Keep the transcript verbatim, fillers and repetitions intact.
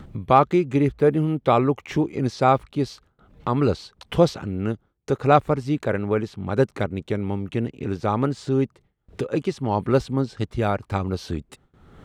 باقٕے گِرِفتٲرِین ہُنٛد تعلُق چھُ اِنصاف کِس عملس تھو٘س انٕنہٕ تہٕ خلاف ورزی کرن وٲلِس مدد کرنہٕ کیٚن مُمکِنہٕ اِلزامن سۭتۍ تہٕ أکِس معاملس منٛز ہتھیار تھاونس سۭتۍ ۔